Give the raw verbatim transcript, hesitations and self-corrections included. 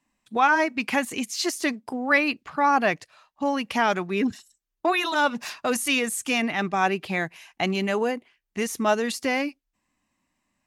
Why? Because it's just a great product. Holy cow, do we, we love Osea's skin and body care. And you know what? This Mother's Day,